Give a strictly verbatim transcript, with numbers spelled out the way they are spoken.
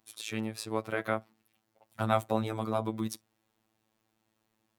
в течение всего трека, она вполне могла бы быть